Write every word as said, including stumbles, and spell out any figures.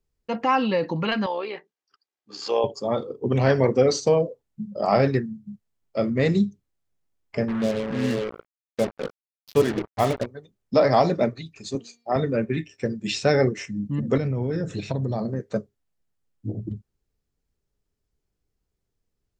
ده بتاع القنبله النوويه. بالظبط. اوبنهايمر ده يا اسطى عالم الماني. كان امم. آه، سوري، عالم الماني، لا عالم امريكي، سوري، عالم امريكي كان بيشتغل في امم. القنبله النوويه في الحرب العالميه الثانيه.